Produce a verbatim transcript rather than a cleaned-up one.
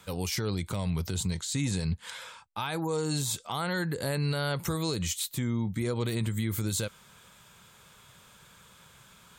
that will surely come with this next season. I was honored and uh, privileged to be able to interview for this episode